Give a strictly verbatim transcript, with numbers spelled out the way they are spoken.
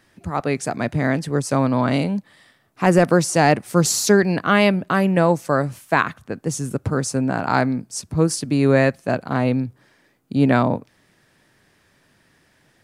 probably except my parents who are so annoying, has ever said for certain, I am, I know for a fact that this is the person that I'm supposed to be with, that I'm, you know,